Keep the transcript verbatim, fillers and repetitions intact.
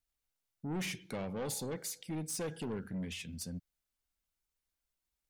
Ushakov also executed secular commissions and